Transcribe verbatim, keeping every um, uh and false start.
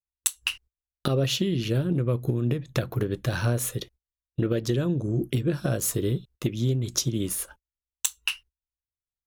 Abashaija nibakunda ebitakuri bitahaasire. Nibagira ngu ebihaasire tibyine kiriisa.